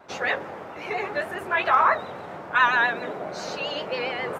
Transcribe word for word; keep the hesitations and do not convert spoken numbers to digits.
Shrimp. This is my dog. Um, she is